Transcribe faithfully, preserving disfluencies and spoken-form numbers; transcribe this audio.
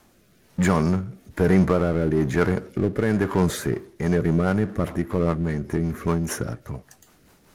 John, per imparare a leggere, lo prende con sé e ne rimane particolarmente influenzato.